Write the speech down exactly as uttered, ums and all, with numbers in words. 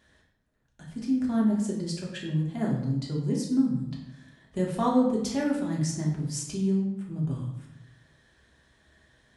A fitting climax of destruction withheld until this moment, there followed the terrifying snap of steel from above.